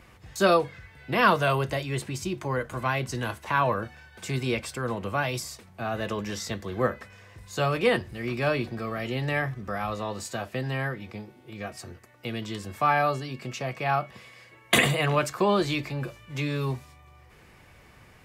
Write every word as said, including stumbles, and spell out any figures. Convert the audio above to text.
So now, though, with that U S B C port, it provides enough power to the external device uh, that'll just simply work. So again, there you go. You can go right in there, browse all the stuff in there. You can, you got some images and files that you can check out. And what's cool is you can do